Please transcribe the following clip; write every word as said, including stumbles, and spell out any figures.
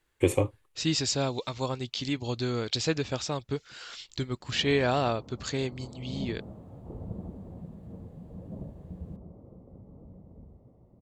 C'est ça. Si, c'est ça, avo- avoir un équilibre de... J'essaie de faire ça un peu, de me coucher à à peu près minuit, euh,